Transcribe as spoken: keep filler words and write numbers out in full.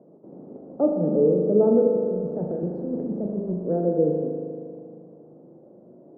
Ultimately, the Lombardy team suffered two consecutive relegations.